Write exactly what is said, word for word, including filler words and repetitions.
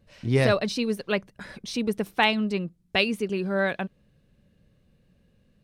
Yeah. So, and she was like, she was the founding, basically her and